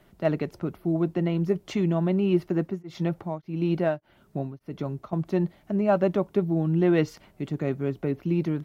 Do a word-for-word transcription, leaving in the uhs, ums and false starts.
Delegates put forward the names of two nominees for the position of party leader. One was Sir John Compton and the other Doctor Vaughan Lewis, who took over as both leader of